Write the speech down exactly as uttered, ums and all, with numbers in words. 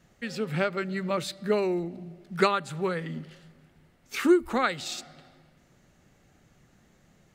ways of heaven, you must go God's way through Christ.